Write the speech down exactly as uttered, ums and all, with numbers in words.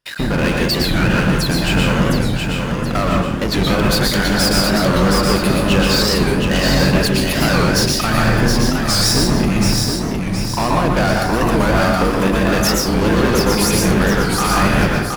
But I guess it's kind of, it's been chill. Um, as you notice, I kind of sound a little bit congested, and that is because I am sitting on my back with my back open, and it's literally the worst thing I've ever. I have